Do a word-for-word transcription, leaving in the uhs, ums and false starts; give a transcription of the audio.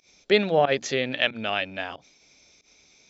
Bin white in M nine now.